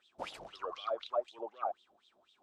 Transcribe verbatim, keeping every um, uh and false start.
The revived flight will arrive.